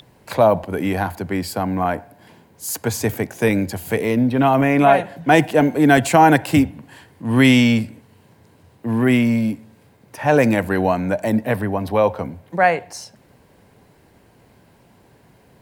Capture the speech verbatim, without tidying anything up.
club that you have to be some like specific thing to fit in. Do you know what I mean? Like right. make um, you know, trying to keep re re telling everyone that and everyone's welcome. Right.